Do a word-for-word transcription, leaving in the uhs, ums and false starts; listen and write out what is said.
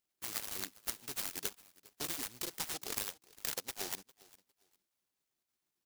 ഒരു യന്ത്രത്തിന്റെ പോലെ പെട്ടെന്ന് പോകുന്നു.